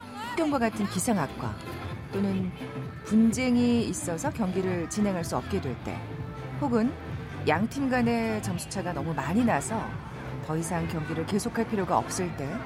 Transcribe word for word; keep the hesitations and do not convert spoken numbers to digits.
폭동과 같은 기상 악화 또는 분쟁이 있어서 경기를 진행할 수 없게 될 때, 혹은 양팀 간의 점수차가 너무 많이 나서 더 이상 경기를 계속할 필요가 없을 때